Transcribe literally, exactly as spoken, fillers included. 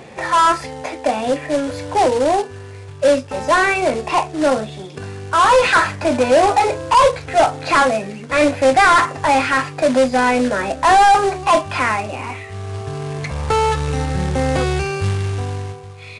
task today from school is design and technology. I have to do an egg drop challenge, and for that I have to design my own egg carrier.